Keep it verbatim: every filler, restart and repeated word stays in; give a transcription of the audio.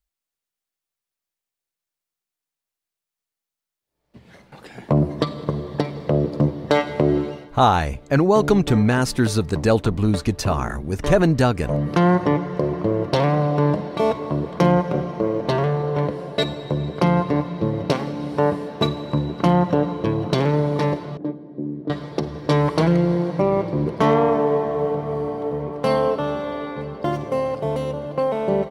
Hi, and welcome to Masters of the Delta Blues Guitar with Kevin Duggan.